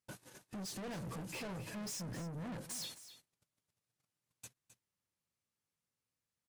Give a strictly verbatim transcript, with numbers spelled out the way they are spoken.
Because you know, could kill a person in minutes.